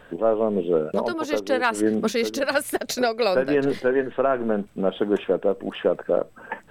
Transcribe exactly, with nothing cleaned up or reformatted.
Uważam, że... No to może jeszcze raz, pewien, może jeszcze raz zacznę oglądać. Pewien, pewien fragment naszego świata, półświadka,